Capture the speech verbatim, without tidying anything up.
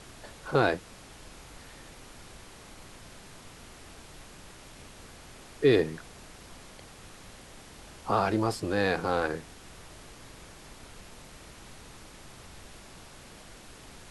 はい。ええ。あ、ありますね。はい。